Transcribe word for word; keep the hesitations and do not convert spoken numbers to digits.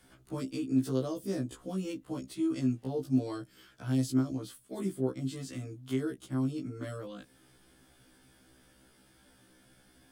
point eight in Philadelphia and twenty-eight point two in Baltimore. The highest amount was forty-four inches in Garrett County, Maryland.